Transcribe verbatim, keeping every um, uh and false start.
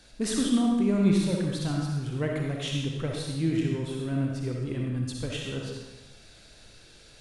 This was not the only circumstance whose recollection depressed the usual serenity of the eminent specialist.